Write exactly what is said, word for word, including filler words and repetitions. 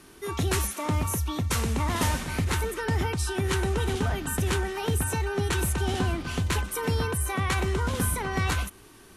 You can start speaking up. Nothing's gonna hurt you the way the words do when they settle near your skin. Kept on the inside, no sunlight.